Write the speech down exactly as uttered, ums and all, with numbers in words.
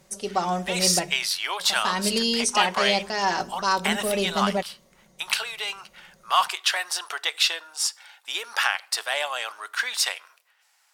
కి బాగుంటుంది. But family start అయ్యాక బాబుని కూడా ఇబ్బంది పడ including market trends and predictions, the impact of A I on recruiting,